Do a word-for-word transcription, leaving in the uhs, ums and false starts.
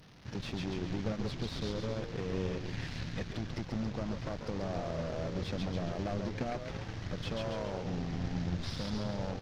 decisivi di grande spessore e, e tutti comunque hanno fatto la, diciamo, la, l'Audi Cup, perciò mh, sono